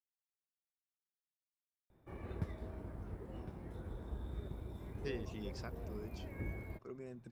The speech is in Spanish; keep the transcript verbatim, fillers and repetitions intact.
Sí, sí, exacto, de hecho. Pero mira, entre